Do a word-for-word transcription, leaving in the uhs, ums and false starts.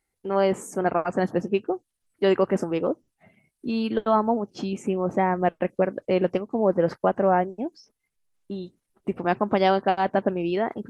No es una raza en específico. Yo digo que es un beagle. Y lo amo muchísimo. O sea, me recuerdo, eh, lo tengo como de los cuatro años y tipo me ha acompañado en cada etapa de mi vida.